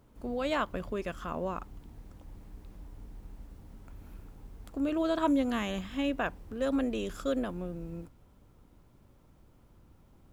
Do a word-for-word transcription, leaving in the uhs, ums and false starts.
กูก็อยากไปคุยกับเขาอ่ะกูไม่รู้จะทำยังไงให้แบบเรื่องมันดีขึ้นอ่ะมึง